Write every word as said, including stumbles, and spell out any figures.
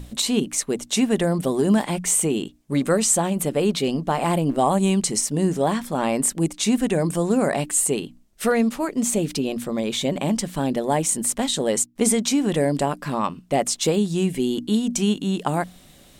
Cheeks with Juvederm Voluma X C. Reverse signs of aging by adding volume to smooth laugh lines with Juvederm Volure X C. For important safety information and to find a licensed specialist, visit Juvederm dot com. That's J U V E D E R